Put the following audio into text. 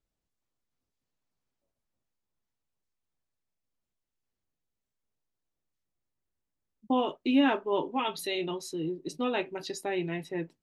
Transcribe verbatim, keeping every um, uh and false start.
But yeah, but what I'm saying also is it's not like Manchester United.